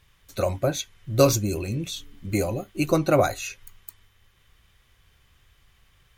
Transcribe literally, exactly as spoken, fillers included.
Trompes, dos violins, viola i contrabaix.